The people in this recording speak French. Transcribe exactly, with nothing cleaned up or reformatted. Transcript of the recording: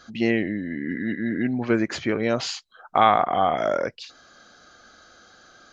bien eu- eu- une mauvaise expérience à, à- qui